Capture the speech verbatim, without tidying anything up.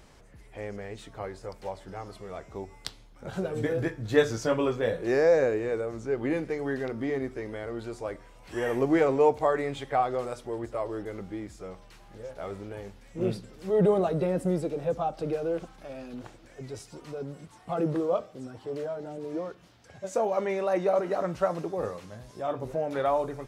hey man, you should call yourself Flosstradamus. We were like, cool. Just as simple as that. Yeah, yeah, that was it. We didn't think we were gonna be anything, man. It was just like we had a we had a little party in Chicago. That's where we thought we were gonna be. So yeah, that was the name. We were, we were doing like dance music and hip hop together, and it just the party blew up, and like here we are now in New York. So I mean, like y'all y'all done traveled the world, man. Y'all done performed at all different